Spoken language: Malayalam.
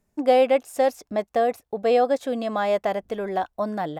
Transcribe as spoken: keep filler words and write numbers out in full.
ഗൈഡഡ് സെർച്ച് മെത്തേഡ്സ് ഉപയോഗശൂന്യമായ തരത്തിലുള്ള ഒന്നല്ല.